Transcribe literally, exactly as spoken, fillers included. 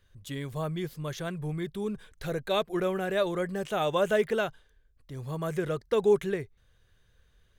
जेव्हा मी स्मशानभूमीतून थरकाप उडवणाऱ्या ओरडण्याचा आवाज ऐकला तेव्हा माझे रक्त गोठले.